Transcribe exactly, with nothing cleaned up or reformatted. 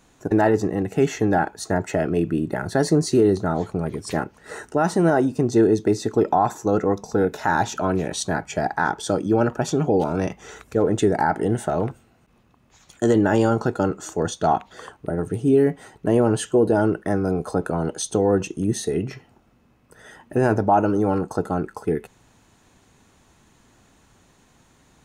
then that is an indication that Snapchat may be down. So as you can see, it is not looking like it's down. The last thing that you can do is basically offload or clear cache on your Snapchat app. So you want to press and hold on it, go into the app info, and then now you want to click on force stop right over here. Now you want to scroll down and then click on storage usage. And then at the bottom, you want to click on clear cache.